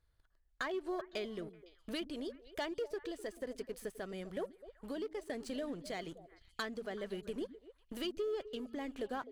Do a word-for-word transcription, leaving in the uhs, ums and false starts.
ఐఓఎల్లు వీటిని కంటి శుక్ల శస్త్రచికిత్స సమయంలో గుళిక సంచిలో ఉంచాలి, అందువల్ల వీటిని ద్వితీయ ఇంప్లాంట్లుగా